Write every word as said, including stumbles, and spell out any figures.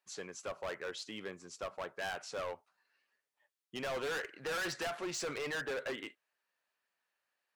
and stuff like, or Stevens and stuff like that. So, you know, there there is definitely some inner. De-